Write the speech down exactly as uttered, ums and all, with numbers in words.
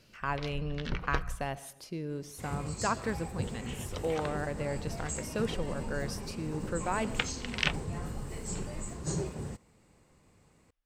having access to some doctor's appointments, or there just aren't the social workers to provide